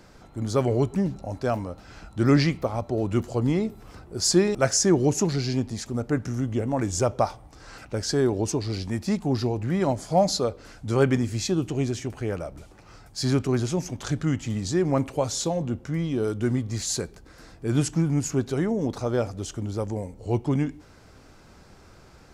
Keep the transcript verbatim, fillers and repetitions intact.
que nous avons retenu en termes de logique par rapport aux deux premiers, c'est l'accès aux ressources génétiques, ce qu'on appelle plus vulgairement les A P A. L'accès aux ressources génétiques, aujourd'hui, en France, devrait bénéficier d'autorisations préalables. Ces autorisations sont très peu utilisées, moins de trois cents depuis deux mille dix-sept. Et de ce que nous souhaiterions, au travers de ce que nous avons reconnu,